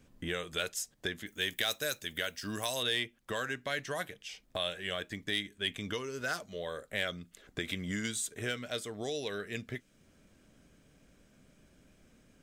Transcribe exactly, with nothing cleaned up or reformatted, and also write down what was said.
You know, that's they've they've got that. They've got Jrue Holiday guarded by Dragic. Uh, you know, I think they, they can go to that more, and they can use him as a roller in pick.